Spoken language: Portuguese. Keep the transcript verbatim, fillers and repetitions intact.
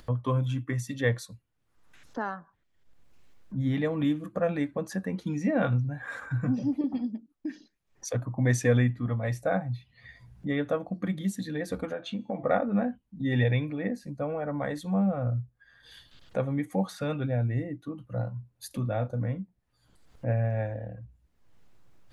autor de Percy Jackson. Tá. E ele é um livro para ler quando você tem quinze anos, né? Só que eu comecei a leitura mais tarde. E aí eu tava com preguiça de ler, só que eu já tinha comprado, né? E ele era em inglês, então era mais uma... Tava me forçando ali a ler e tudo, para estudar também. É...